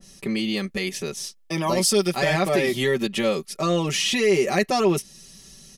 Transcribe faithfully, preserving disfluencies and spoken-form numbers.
comedian basis. And like, also the fact I have like, to hear the jokes. Oh, shit. I thought it was